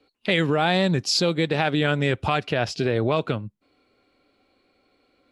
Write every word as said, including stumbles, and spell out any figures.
Hey, Ryan, it's so good to have you on the podcast today. Welcome.